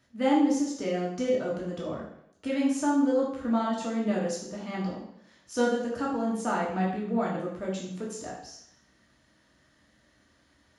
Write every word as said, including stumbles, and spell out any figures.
Then Missus Dale did open the door, giving some little premonitory notice with the handle, so that the couple inside might be warned of approaching footsteps.